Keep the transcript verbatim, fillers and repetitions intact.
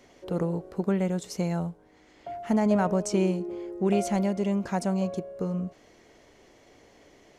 있도록 복을 내려주세요. 하나님 아버지, 우리 자녀들은 가정의 기쁨,